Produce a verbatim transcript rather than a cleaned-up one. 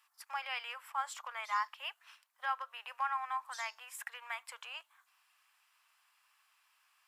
मैले अहिले यो first coli राखे र अब भिडियो बनाउनको लागि स्क्रिनमा एकचोटी